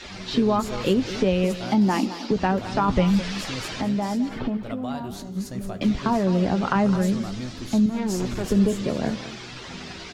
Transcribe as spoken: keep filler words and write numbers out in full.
She walked eight days and nights without stopping, and then came to a mountain entirely of ivory and nearly perpendicular.